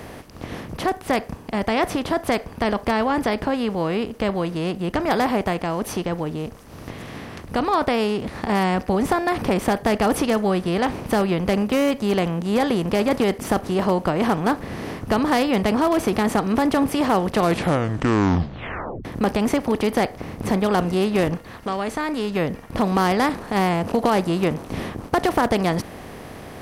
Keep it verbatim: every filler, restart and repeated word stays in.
出席誒、呃、第一次出席第六屆灣仔區議會嘅會議，而今日咧係第九次嘅會議。咁我哋誒、呃、本身咧，其實第九次嘅會議咧就原定於二零二一年嘅一月十二號舉行啦。咁喺原定開會時間十五分鐘之後，在場嘅麥景昇副主席、陳玉林議員、羅偉珊議員同埋咧誒顧國毅議員不足法定人數。